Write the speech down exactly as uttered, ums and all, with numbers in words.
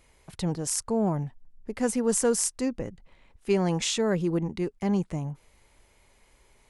laughed him to scorn because he was so stupid, feeling sure he wouldn't do anything.